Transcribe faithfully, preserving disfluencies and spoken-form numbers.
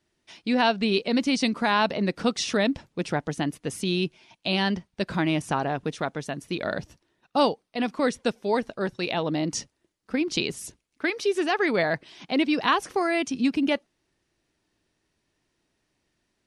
You have the imitation crab and the cooked shrimp, which represents the sea, and the carne asada, which represents the earth. Oh, and of course, the fourth earthly element, cream cheese. Cream cheese is everywhere. And if you ask for it, you can get